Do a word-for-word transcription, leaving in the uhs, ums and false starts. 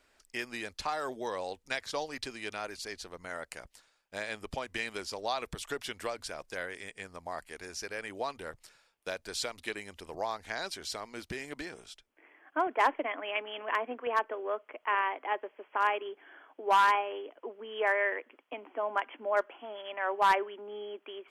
in the entire world, next only to the United States of America. And the point being, there's a lot of prescription drugs out there in, in the market. Is it any wonder that uh, some's getting into the wrong hands or some is being abused? Oh, definitely. I mean, I think we have to look at, as a society, why we are in so much more pain or why we need these